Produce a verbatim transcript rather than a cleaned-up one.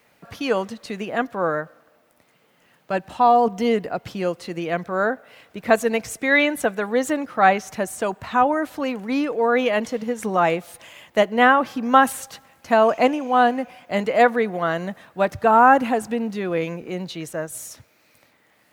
appealed to the emperor. But Paul did appeal to the emperor because an experience of the risen Christ has so powerfully reoriented his life that now he must tell anyone and everyone what God has been doing in Jesus.